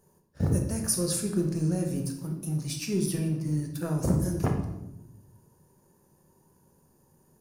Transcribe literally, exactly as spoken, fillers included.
The tax was frequently levied on English Jews during the twelfth century.